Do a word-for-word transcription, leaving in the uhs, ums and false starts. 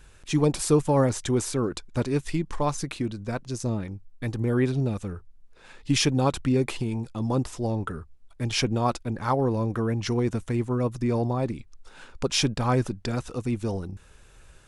She went so far as to assert that if he prosecuted that design and married another, he should not be a king a month longer, and should not an hour longer enjoy the favor of the Almighty, but should die the death of a villain.